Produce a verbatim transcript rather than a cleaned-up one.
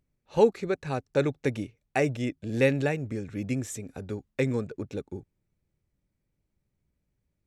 ꯍꯧꯈꯤꯕ ꯊꯥ ꯇꯔꯨꯛꯇꯒꯤ ꯑꯩꯒꯤ ꯂꯦꯟꯗꯂꯥꯏꯟ ꯕꯤꯜ ꯔꯤꯗꯤꯡꯁꯤꯡ ꯑꯗꯨ ꯑꯩꯉꯣꯟꯗ ꯎꯠꯂꯛꯎ꯫